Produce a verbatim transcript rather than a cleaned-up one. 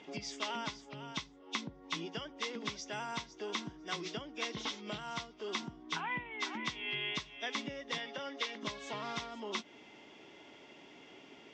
It's fast. We don't take we start, though. Now we don't get him out, though. Every day then don't they confirm, oh.